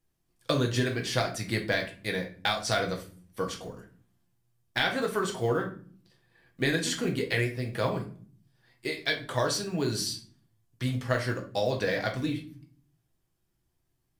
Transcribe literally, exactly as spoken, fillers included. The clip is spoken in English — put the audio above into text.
a legitimate shot to get back in it outside of the first quarter. After the first quarter, man, they just couldn't get anything going. It, Carson was being pressured all day. I believe